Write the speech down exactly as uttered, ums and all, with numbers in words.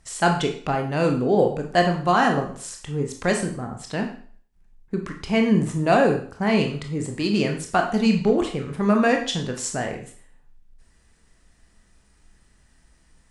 subject by no law but that of violence to his present master, who pretends no claim to his obedience but that he bought him from a merchant of slaves.